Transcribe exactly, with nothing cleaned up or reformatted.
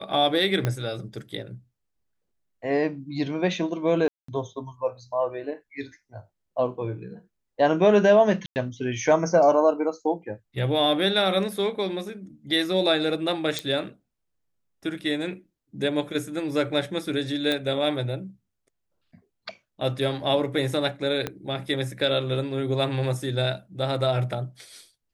A B'ye girmesi lazım Türkiye'nin. E, yirmi beş yıldır böyle dostluğumuz var bizim abiyle. Girdik mi Avrupa Birliği'ne. Yani böyle devam ettireceğim bu süreci. Şu an mesela aralar biraz soğuk ya. Ya bu A B ile aranın soğuk olması gezi olaylarından başlayan Türkiye'nin demokrasiden uzaklaşma süreciyle devam eden, atıyorum Avrupa İnsan Hakları Mahkemesi kararlarının uygulanmamasıyla daha da artan.